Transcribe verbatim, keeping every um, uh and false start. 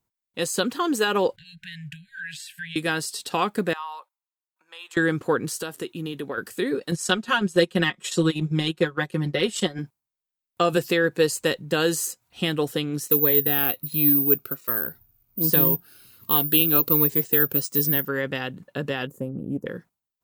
Yeah, sometimes that'll open doors for you guys to talk about major important stuff that you need to work through. And sometimes they can actually make a recommendation of a therapist that does handle things the way that you would prefer. Mm-hmm. So um, being open with your therapist is never a bad a bad thing either.